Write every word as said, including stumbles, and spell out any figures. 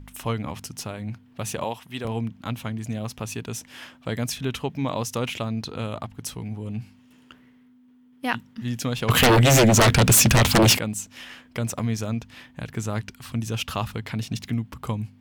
Folgen aufzuzeigen, was ja auch wiederum Anfang dieses Jahres passiert ist, weil ganz viele Truppen aus Deutschland äh, abgezogen wurden. Ja. Wie, wie zum Beispiel auch Gregor Gysi gesagt hat, das Zitat fand ich ganz, ganz amüsant. Er hat gesagt, von dieser Strafe kann ich nicht genug bekommen.